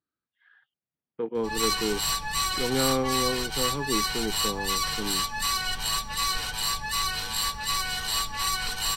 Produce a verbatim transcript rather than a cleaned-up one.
너가 그래도 영양사 하고 있으니까 좀